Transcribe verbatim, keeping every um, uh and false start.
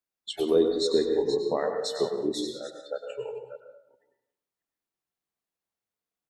which relate to stakeholder requirements for releasing architectural.